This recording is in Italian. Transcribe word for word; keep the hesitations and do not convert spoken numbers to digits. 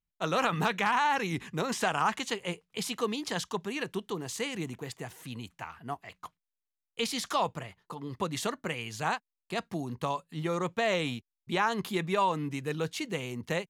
Allora magari non sarà che c'è... E, e si comincia a scoprire tutta una serie di queste affinità, no? Ecco. E si scopre, con un po' di sorpresa, che appunto gli europei bianchi e biondi dell'Occidente